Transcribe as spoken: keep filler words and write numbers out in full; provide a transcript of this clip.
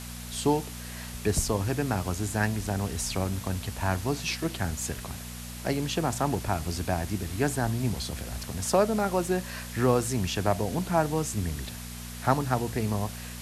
صبح به صاحب مغازه زنگ میزنه و اصرار میکنه که پروازش رو کنسل کنه. اگه میشه مثلا با پرواز بعدی بره یا زمینی مسافرت کنه. صاحب مغازه راضی میشه و با اون پرواز میره. همون هواپیما